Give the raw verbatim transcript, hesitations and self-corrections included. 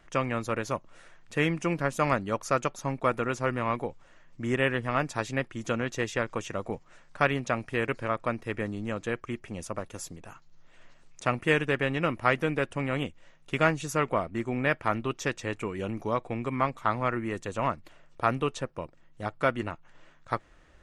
국정연설에서 재임 중 달성한 역사적 성과들을 설명하고 미래를 향한 자신의 비전을 제시할 것이라고 카린 장피에르 백악관 대변인이 어제 브리핑에서 밝혔습니다. 장피에르 대변인은 바이든 대통령이 기간시설과 미국 내 반도체 제조, 연구와 공급망 강화를 위해 제정한 반도체법, 약값이나 각